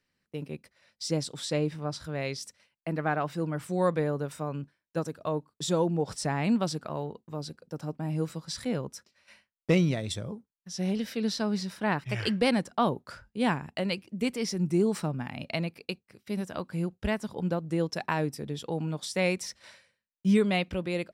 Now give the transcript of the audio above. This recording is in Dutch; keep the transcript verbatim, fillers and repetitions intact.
denk ik, zes of zeven was geweest. En er waren al veel meer voorbeelden van dat ik ook zo mocht zijn. Was ik al, was ik, dat had mij heel veel gescheeld. Ben jij zo? Dat is een hele filosofische vraag. Kijk, ja. ik ben het ook. Ja, en ik, dit is een deel van mij. En ik, ik vind het ook heel prettig om dat deel te uiten. Dus om nog steeds... Hiermee probeer ik